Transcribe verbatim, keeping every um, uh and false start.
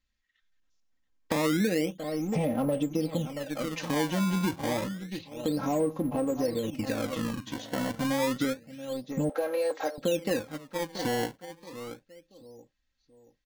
তাহলে হ্যাঁ আমরা যদি এরকম ছয় জন যদি হয় তাহলে হাওড় খুব ভালো জায়গা আর কি যাওয়ার জন্য, বুঝছিস? কারণ ওখানে ওই যে নৌকা নিয়ে থাকতে হয় তো